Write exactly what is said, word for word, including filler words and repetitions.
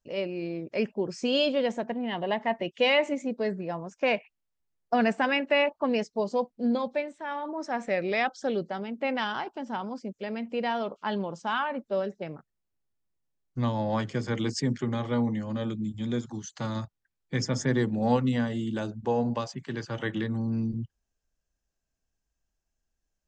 el, el cursillo, ya está terminando la catequesis y pues digamos que honestamente con mi esposo no pensábamos hacerle absolutamente nada y pensábamos simplemente ir a dor- almorzar y todo el tema. No, hay que hacerles siempre una reunión. A los niños les gusta esa ceremonia y las bombas y que les arreglen un,